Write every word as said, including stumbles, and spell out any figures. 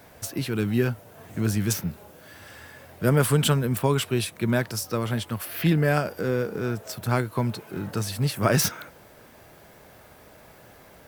was ich oder wir über sie wissen. Wir haben ja vorhin schon im Vorgespräch gemerkt, dass da wahrscheinlich noch viel mehr äh, zutage kommt, äh, das ich nicht weiß.